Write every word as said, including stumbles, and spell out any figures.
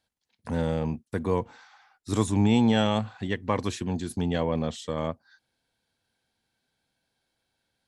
tego zrozumienia, jak bardzo się będzie zmieniała nasza